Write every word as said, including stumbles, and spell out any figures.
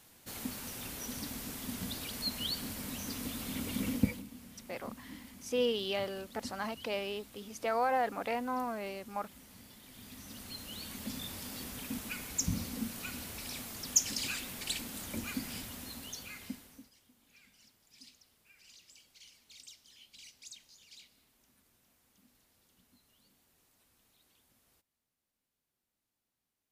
Pero sí, y el personaje que dijiste ahora, el moreno, eh, Mor